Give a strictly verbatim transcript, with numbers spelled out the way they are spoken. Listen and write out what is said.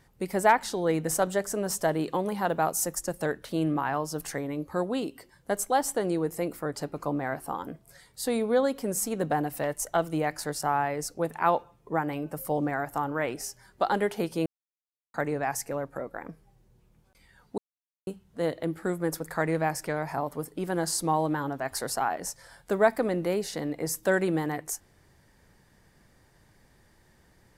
because actually the subjects in the study only had about six to thirteen miles of training per week. That's less than you would think for a typical marathon. So you really can see the benefits of the exercise without running the full marathon race, but undertaking a cardiovascular program. We see the improvements with cardiovascular health with even a small amount of exercise. The recommendation is thirty minutes